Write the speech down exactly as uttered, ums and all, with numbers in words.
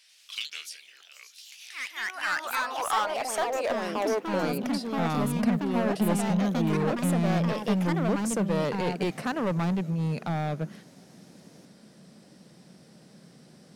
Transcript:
keep those in your post. You, you sent me a PowerPoint um, prior to this interview, and the looks of it, it, it kind of reminded me of